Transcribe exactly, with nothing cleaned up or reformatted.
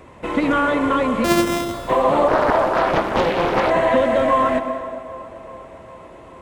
eighty-nine ninety. Oh.